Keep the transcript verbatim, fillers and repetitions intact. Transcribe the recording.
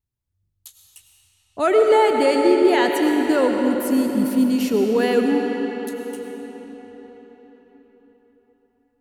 Orílẹ̀-èdè Libya ti ń gbógun ti ìfiniṣòwò ẹrú.